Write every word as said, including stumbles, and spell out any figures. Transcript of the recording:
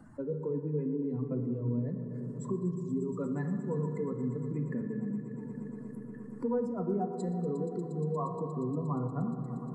अगर कोई भी वैल्यू यहाँ पर दिया हुआ है उसको जस्ट जीरो करना है और ओके बटन पर क्लिक कर देना है। तो गाइस अभी आप चेक करोगे तो जो आपको प्रॉब्लम आ रहा था